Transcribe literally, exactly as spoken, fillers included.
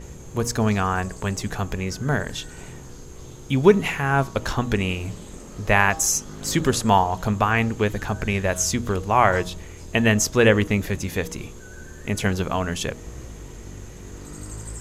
what's going on when two companies merge. You wouldn't have a company that's super small combined with a company that's super large and then split everything fifty-fifty in terms of ownership.